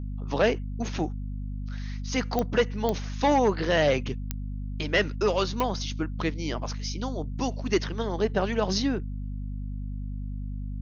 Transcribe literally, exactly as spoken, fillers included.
Vrai ou faux? C'est complètement faux, Greg. Et même heureusement, si je peux le prévenir, parce que sinon, beaucoup d'êtres humains auraient perdu leurs yeux.